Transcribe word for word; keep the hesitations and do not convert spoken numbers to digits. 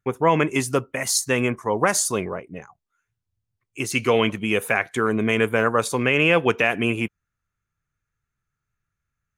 with Roman is the best thing in pro wrestling right now. Is he going to be a factor in the main event of WrestleMania? Would that mean he